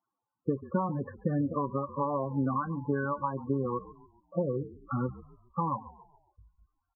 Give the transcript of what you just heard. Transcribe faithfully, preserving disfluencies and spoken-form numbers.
to some extent over all non-zero ideals A of all.